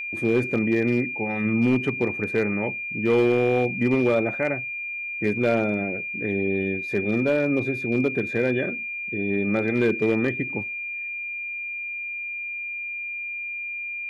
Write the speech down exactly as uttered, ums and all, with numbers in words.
ciudades también con mucho por ofrecer, ¿no? Yo vivo en Guadalajara, que es la eh, segunda, no sé, segunda, tercera ya, eh, más grande de todo México.